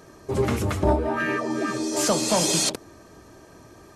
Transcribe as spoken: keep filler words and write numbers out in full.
So funky.